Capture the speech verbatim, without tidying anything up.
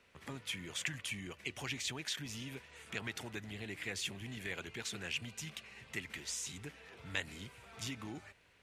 Peinture, sculpture et projections exclusives permettront d'admirer les créations d'univers et de personnages mythiques tels que Sid, Manny, Diego